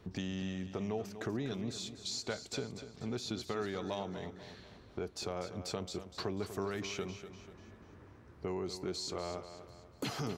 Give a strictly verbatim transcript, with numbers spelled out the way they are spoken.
the, the North Koreans stepped in. And this is very alarming, that uh, in terms of proliferation, there was this uh,